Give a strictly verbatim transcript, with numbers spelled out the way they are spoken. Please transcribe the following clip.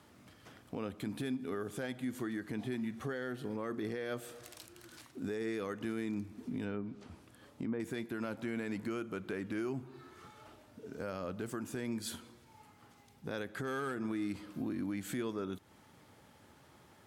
I want to continue, or thank you for your continued prayers on our behalf. They are doing, you know, you may think they're not doing any good, but they do. Uh, different things that occur, and we, we, we feel that it's